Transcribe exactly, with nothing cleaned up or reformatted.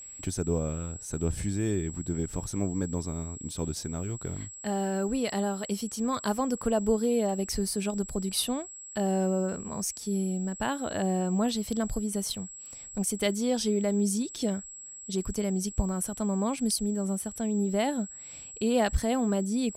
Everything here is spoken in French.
que ça doit, ça doit fuser et vous devez forcément vous mettre dans un, une sorte de scénario quand même. Euh, oui, alors effectivement, avant de collaborer avec ce, ce genre de production, euh, en ce qui est ma part, euh, moi j'ai fait de l'improvisation. Donc c'est-à-dire j'ai eu la musique, j'ai écouté la musique pendant un certain moment, je me suis mis dans un certain univers et après on m'a dit